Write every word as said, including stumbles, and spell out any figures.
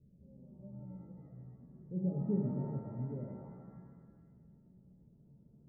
我想睡你家的房子。